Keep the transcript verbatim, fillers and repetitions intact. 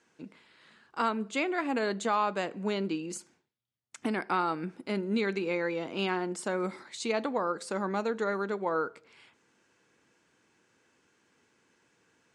Um, Jandra had a job at Wendy's in, um, in near the area, and so she had to work, so her mother drove her to work.